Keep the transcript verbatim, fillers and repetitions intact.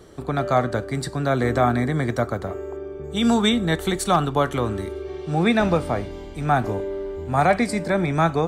అనుకున్న కారు దక్కించుకుందా లేదా అనేది మిగతా కథ. ఈ మూవీ నెట్ఫ్లిక్స్లో అందుబాటులో ఉంది. Movie number five, Imago. Marathi చిత్రం ఇమాగో